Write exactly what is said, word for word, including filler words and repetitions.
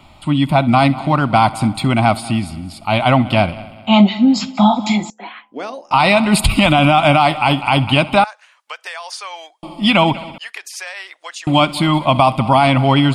where you've had nine quarterbacks in two and a half seasons. I, I don't get it. And whose fault is that? Well, I understand, and I, and I, I, I get that, but they also, you know, you could say what you want to about the Brian Hoyers